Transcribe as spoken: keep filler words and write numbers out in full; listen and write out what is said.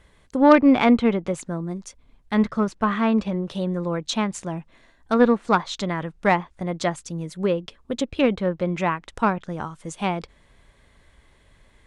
The warden entered at this moment, and close behind him came the Lord Chancellor, a little flushed and out of breath, and adjusting his wig, which appeared to have been dragged partly off his head.